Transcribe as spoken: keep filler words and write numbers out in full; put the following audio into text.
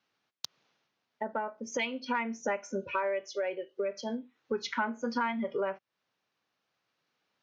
About the same time Saxon pirates raided Britain, which Constantine had left